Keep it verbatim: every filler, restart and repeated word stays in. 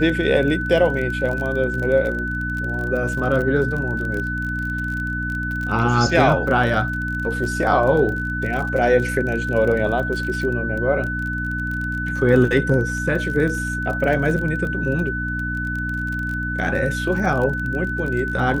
É literalmente, é uma das melhores, uma das maravilhas do mundo mesmo. Ah, oficial. Tem a praia oficial, tem a praia de Fernando de Noronha lá, que eu esqueci o nome agora. Foi eleita sete vezes a praia mais bonita do mundo. Cara, é surreal, muito bonita. A